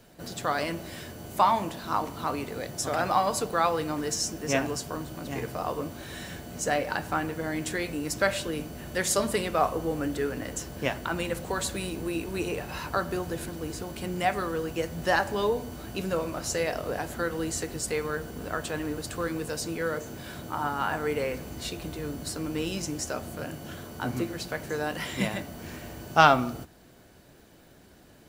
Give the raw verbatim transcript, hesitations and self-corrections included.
To try and found how, how you do it. So okay. I'm also growling on this this yeah. Endless Forms Most yeah. Beautiful album. I, I find it very intriguing, especially there's something about a woman doing it. Yeah. I mean, of course, we, we, we are built differently, so we can never really get that low, even though I must say I've heard Elisa, because they were, Arch Enemy was touring with us in Europe uh, every day. She can do some amazing stuff, and I have mm-hmm. big respect for that. Yeah. um,